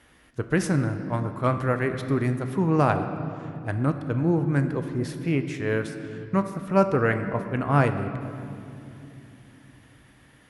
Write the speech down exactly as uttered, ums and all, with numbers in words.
The prisoner, on the contrary, stood in the full light, and not a movement of his features, not the fluttering of an eyelid.